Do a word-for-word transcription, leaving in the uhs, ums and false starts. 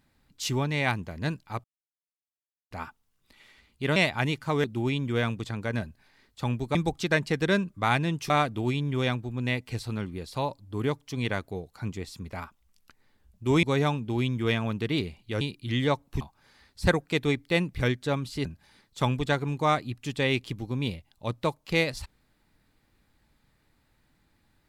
지원해야 한다는 압박이다. 이런 아니카웨 노인요양부 장관은 정부가 복지단체들은 많은 주와 노인요양 부문의 개선을 위해서 노력 중이라고 강조했습니다. 노인과형 노인요양원들이 여전히 인력 부족, 새롭게 도입된 별점 시스템, 정부 자금과 입주자의 기부금이 어떻게